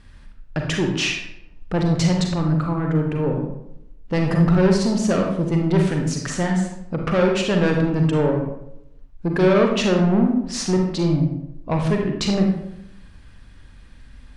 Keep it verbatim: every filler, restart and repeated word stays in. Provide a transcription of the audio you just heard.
a touch, but intent upon the corridor door, then composed himself with indifferent success, approached and opened the door. The girl Cho Mu slipped in, offered a timid